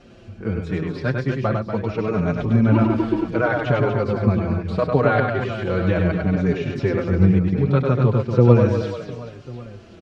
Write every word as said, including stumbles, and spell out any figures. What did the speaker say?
öncélú szexis, bár pontosabban nem tudni, mert a rákcsálók azok nagyon szaporák, és a gyermeknemzési cél az mindig kimutatható. Szóval ez